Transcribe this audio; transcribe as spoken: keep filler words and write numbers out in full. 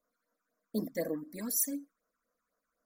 interrumpióse